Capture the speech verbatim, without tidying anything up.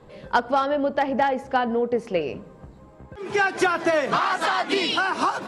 अक़वाम मुत्तहिदा इसका नोटिस ले। क्या चाहते हैं? आज़ादी।